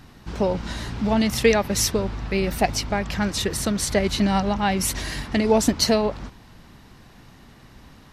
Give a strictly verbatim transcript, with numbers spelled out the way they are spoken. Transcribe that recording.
One in three of us will be affected by cancer at some stage in our lives, and it wasn't till